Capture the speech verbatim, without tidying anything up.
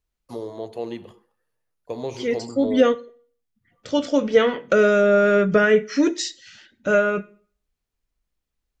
mon, mon temps libre? Comment je Ok, comble trop mon... bien. Trop trop bien. Euh, ben écoute, euh,